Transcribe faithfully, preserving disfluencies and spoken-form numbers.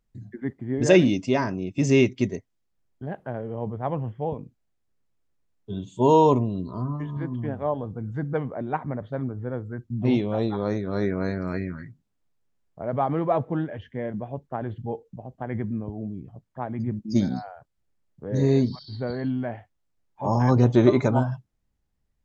في زيت كتير يعني. مزيت يعني، في زيت كده. لا هو بيتعمل في الفرن. الفرن، مفيش زيت فيها اه. خالص، ده الزيت ده بيبقى اللحمه نفسها اللي منزله الزيت، الدهون ايوه بتاع ايوه اللحمه. ايوه ايوه ايوه ايوه ايوه. انا بعمله بقى بكل الاشكال، بحط عليه سجق، بحط عليه جبنه رومي، بحط عليه دي جبنه آه، ايه. موتزاريلا، بحط اه عليه جاب لي ريقي بسطرمه. كمان.